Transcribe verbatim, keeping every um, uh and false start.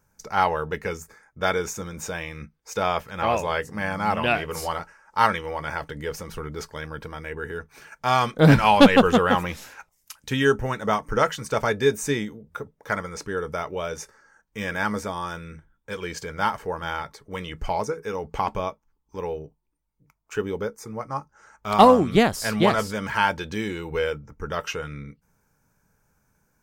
hour because that is some insane stuff. And I oh, was like, man, I don't nuts. even want to. I don't even want to have to give some sort of disclaimer to my neighbor here, um, and all neighbors around me. To your point about production stuff, I did see, kind of in the spirit of that, was in Amazon, at least in that format, when you pause it, it'll pop up little trivial bits and whatnot. Um, oh, yes. And yes. one of them had to do with the production